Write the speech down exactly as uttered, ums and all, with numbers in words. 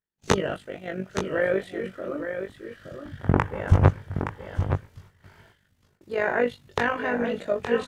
Get off my hand for the rose. Here's for the rose. Here's for the Yeah. Yeah. Yeah, I, just, I don't have many coaches.